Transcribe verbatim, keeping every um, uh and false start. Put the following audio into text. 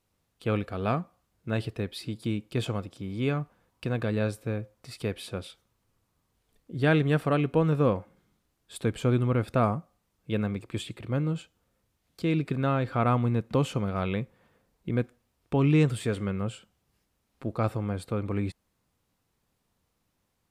Και όλοι καλά, να έχετε ψυχική και σωματική υγεία και να αγκαλιάζετε τη σκέψη σας. Για άλλη μια φορά λοιπόν εδώ, στο επεισόδιο νούμερο επτά, για να είμαι και πιο συγκεκριμένος, και ειλικρινά η χαρά μου είναι τόσο μεγάλη, είμαι πολύ ενθουσιασμένος που κάθομαι στο υπολογιστή